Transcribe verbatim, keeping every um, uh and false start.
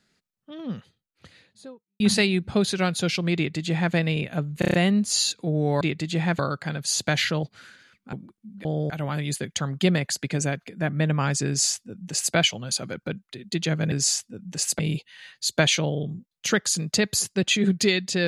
Hmm. So you say you posted on social media. Did you have any events, or did you have our kind of special, uh, I don't want to use the term gimmicks because that that minimizes the, the specialness of it, but did you have any the, the special tricks and tips that you did to